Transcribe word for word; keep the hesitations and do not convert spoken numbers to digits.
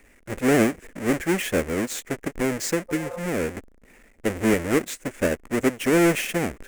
At length, Wintry Shadow struck upon something hard, and he announced the fact with a joyous shout.